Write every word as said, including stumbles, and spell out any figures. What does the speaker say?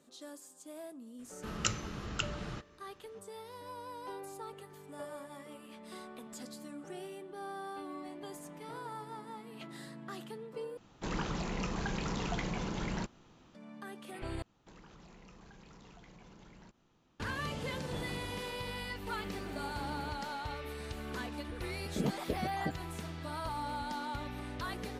Just any song. I can dance, I can fly, and touch the rainbow in the sky. I can be, I can live, I can live, I can love, I can reach the heavens above. I can